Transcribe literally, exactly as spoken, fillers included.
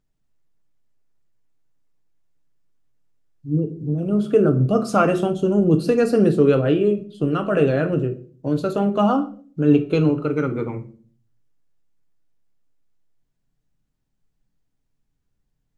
मे- मैंने उसके लगभग सारे सॉन्ग सुने, मुझसे कैसे मिस हो गया भाई, ये सुनना पड़ेगा यार मुझे। कौन सा सॉन्ग कहा? मैं लिख के नोट करके रख देता हूँ।